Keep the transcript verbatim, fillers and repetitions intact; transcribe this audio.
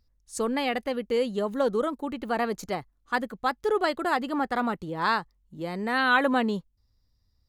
சொன்ன எடத்த விட்டு எவ்ளோ தூரம் கூட்டிட்டு வர வச்சுட்ட, அதுக்கு பத்து ரூபாய் கூட அதிகமா தர மாட்டியா? என்ன ஆளும்மா நீ?